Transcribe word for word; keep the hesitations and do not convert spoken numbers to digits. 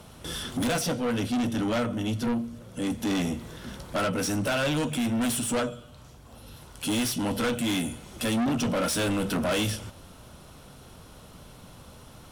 Gracias por elegir este lugar, ministro, este, para presentar algo que no es usual, que es mostrar que, que hay mucho para hacer en nuestro país.